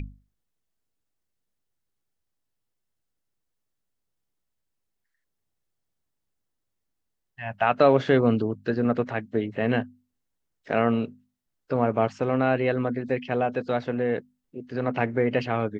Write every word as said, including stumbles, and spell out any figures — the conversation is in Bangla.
হ্যাঁ, তা তো অবশ্যই বন্ধু, উত্তেজনা তো থাকবেই, তাই না? কারণ তোমার বার্সেলোনা রিয়াল মাদ্রিদের খেলাতে তো আসলে উত্তেজনা থাকবে, এটা স্বাভাবিক।